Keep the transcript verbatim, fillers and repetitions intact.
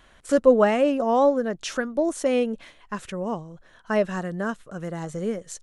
flip away all in a tremble, saying, "After all, I have had enough of it as it is.